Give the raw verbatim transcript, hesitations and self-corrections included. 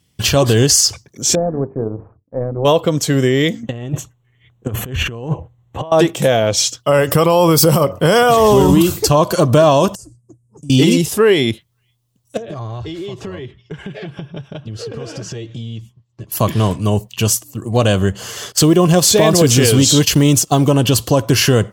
each other's sandwiches. And welcome to the and official podcast. All right, cut all this out. Hell, where we talk about E three. Oh, E three. You were supposed to say E. Fuck no, no, just th- whatever. So we don't have sponsors this week, which means I'm gonna just plug the shirt.